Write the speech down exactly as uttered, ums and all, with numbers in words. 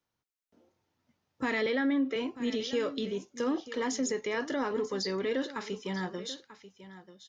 Paralelamente, dirigió y dictó clases de teatro a grupos de obreros aficionados.